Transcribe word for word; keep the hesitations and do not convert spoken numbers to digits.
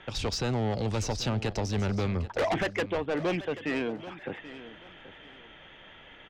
Sur scène, on, on va sortir un quatorzième album. Alors, en fait, quatorze albums, ça c'est, ça c'est,